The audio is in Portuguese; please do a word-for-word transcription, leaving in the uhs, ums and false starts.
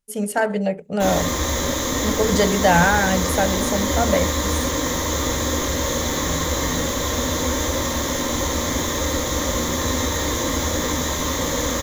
assim, sabe? Na, na, na cordialidade, sabe? Eles são muito abertos.